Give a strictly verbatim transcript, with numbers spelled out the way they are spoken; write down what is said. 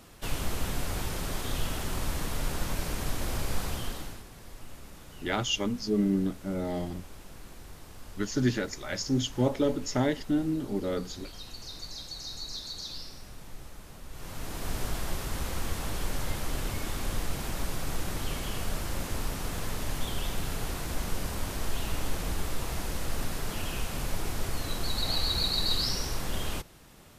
Ja, schon so ein, äh, willst du dich als Leistungssportler bezeichnen oder zu,